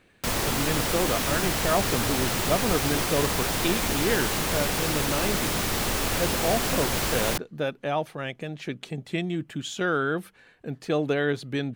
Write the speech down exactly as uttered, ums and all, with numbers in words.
of Minnesota, Arne Carlson, who was governor of Minnesota for eight years uh, in the nineties, has also said that Al Franken should continue to serve until there has been